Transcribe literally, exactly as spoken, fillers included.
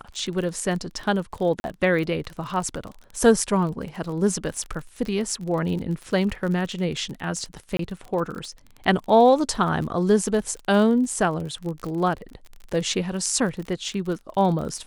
she would have sent a ton of coal that very day to the hospital. So strongly had Elizabeth's perfidious warning inflamed her imagination as to the fate of hoarders, and all the time Elizabeth's own cellars were glutted, though she had asserted that she was almost